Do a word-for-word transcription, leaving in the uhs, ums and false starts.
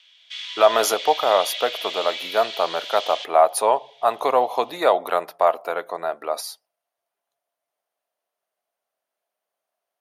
La mezepoka aspekto de la giganta merkata placo ankoraŭ hodiaŭ grandparte rekoneblas.